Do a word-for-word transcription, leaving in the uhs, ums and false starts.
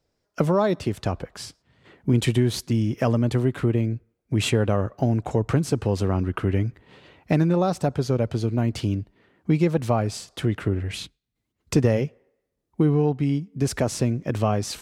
a variety of topics. We introduced the element of recruiting. We shared our own core principles around recruiting. And in the last episode, episode nineteen, we gave advice to recruiters. Today, we will be discussing advice